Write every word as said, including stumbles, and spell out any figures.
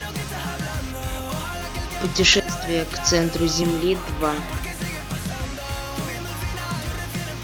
Путешествие к центру Земли два.